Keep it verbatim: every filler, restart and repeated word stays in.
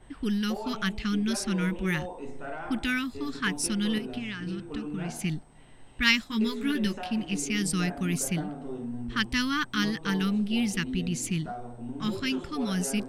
ষোল্লশ আঠাৱন্ন চনৰ পৰা সোতৰশ সাত চনলৈকে ৰাজত্ব কৰিছিল। প্ৰায় সমগ্ৰ দক্ষিণ এছিয়া জয় কৰিছিল। ফাটাৱা আল আলমগীৰ জাপি দিছিল। অসংখ্য মছজিদ